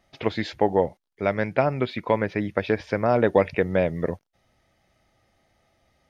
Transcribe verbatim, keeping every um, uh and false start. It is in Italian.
L'altro si sfogò, lamentandosi come se gli facesse male qualche membro.